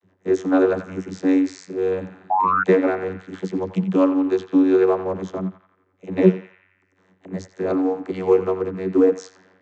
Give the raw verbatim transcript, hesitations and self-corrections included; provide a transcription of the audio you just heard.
Es una de las dieciséis eh, que integran el trigésimo quinto álbum de estudio de Van Morrison. En él, en este álbum que llevó el nombre de Duets,